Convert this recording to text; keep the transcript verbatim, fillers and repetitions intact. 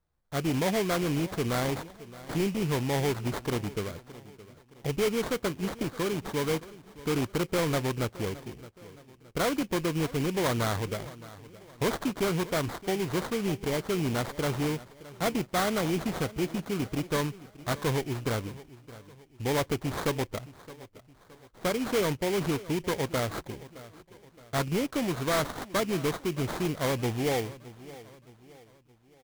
aby mohol na ňom niečo nájsť, kým by ho mohol zdiskreditovať. Objavil sa tam istý chorý človek, ktorý trpel na vodnatielku. Pravdepodobne to nebola náhoda. Hostiteľ ho tam spolu so svojimi priateľmi nastražil, aby pána Ježiša prichytili pri tom, ako ho uzdraví. Bola totiž sobota. Farizejom položil túto otázku. Ak niekomu z vás spadne do studne syn alebo vôl,